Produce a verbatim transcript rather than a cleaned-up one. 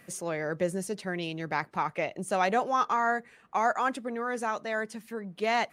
lawyer or business attorney in your back pocket. And so I don't want our, our entrepreneurs out there to forget